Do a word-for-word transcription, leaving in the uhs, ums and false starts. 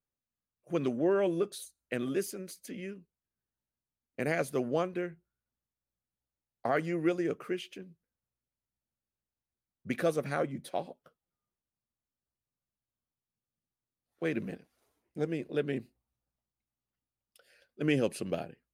when the world looks and listens to you and has the wonder, are you really a Christian because of how you talk? Wait a minute. Let me, let me, let me help somebody.